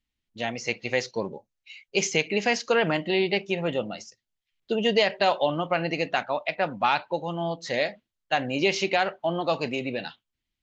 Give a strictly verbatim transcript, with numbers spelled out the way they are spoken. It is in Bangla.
যে আমি স্যাক্রিফাইস করব। এই স্যাক্রিফাইস করার মেন্টালিটিটা কিভাবে জন্মাইছে? তুমি যদি একটা অন্য প্রাণীর দিকে তাকাও, একটা বাঘ কখনো হচ্ছে তার নিজের শিকার অন্য কাউকে দিয়ে দিবে না,